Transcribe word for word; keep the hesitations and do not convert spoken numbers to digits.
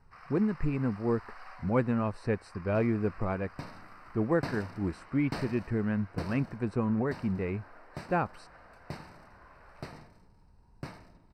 When the pain of work more than offsets the value of the product, the worker, who is free to determine the length of his own working day, stops.